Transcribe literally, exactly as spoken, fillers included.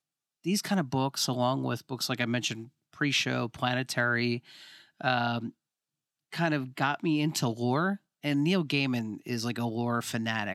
these kind of books, along with books like I mentioned pre-show, Planetary, um, kind of got me into lore. And Neil Gaiman is like a lore fanatic.